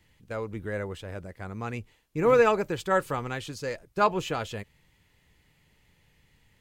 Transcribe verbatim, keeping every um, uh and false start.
That would be great. I wish I had that kind of money. You know where they all got their start from? And I should say, double Shawshank.